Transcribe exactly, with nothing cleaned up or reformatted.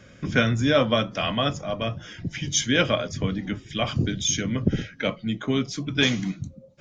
Fernseher war damals aber viel schwerer als heutige Flachbildschirme, gab Nicole zu bedenken.